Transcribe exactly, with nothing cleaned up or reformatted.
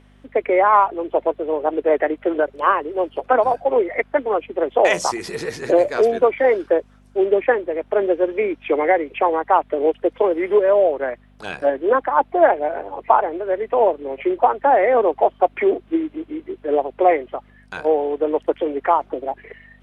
che ha, non so, forse sono cambiate le tariffe invernali, non so, però comunque è sempre una cifra esosa. Eh sì, sì, sì, sì, eh, un docente un docente che prende servizio, magari c'ha una cattedra, uno spezzone di due ore eh. Eh, di una cattedra, eh, fare andata e ritorno cinquanta euro costa più di, di, di, della supplenza eh. o dello spezzone di cattedra.